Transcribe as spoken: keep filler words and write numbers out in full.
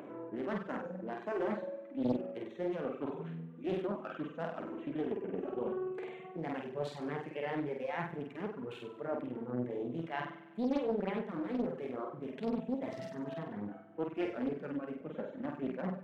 levanta las alas y enseña los ojos, y eso asusta al posible depredador. La mariposa más grande de África, como su propio nombre indica, tiene un gran tamaño, pero ¿de qué medidas estamos hablando? Porque hay otras mariposas en África